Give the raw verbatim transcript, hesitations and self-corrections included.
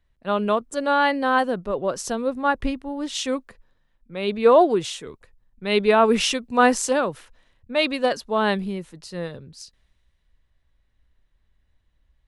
And I'm not denying neither, but what some of my people was shook, maybe all was shook. Maybe I was shook myself. Maybe that's why I'm here for terms.